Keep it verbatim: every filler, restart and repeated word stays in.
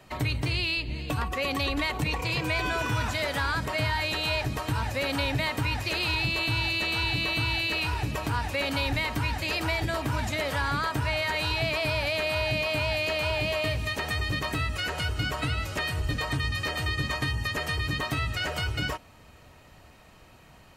पीती आपे नहीं मैं पीती मैनू गुजरा पे आईए आपे नहीं मैं पीती आपे नहीं मैं पीती मैनू गुजरा पे आईए